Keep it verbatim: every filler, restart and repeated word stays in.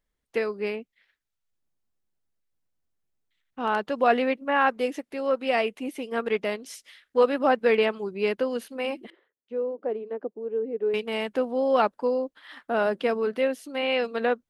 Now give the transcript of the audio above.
होगे। हाँ, तो बॉलीवुड में आप देख सकते हो, वो अभी आई थी सिंघम रिटर्न्स। वो भी बहुत बढ़िया मूवी है। तो उसमें जो करीना कपूर हीरोइन है, तो वो आपको अ, क्या बोलते हैं उसमें, मतलब